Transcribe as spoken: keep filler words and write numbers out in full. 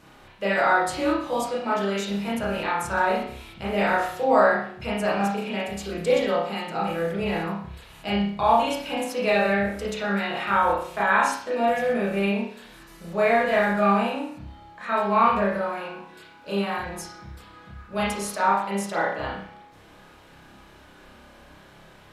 There are two pulse width modulation pins on the outside, and there are four pins that must be connected to a digital pin on the Arduino. And all these pins together determine how fast the motors are moving, where they're going, how long they're going, and when to stop and start them.